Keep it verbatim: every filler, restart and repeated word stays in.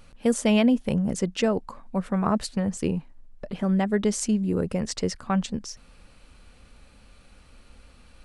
He'll say anything as a joke or from obstinacy, but he'll never deceive you against his conscience.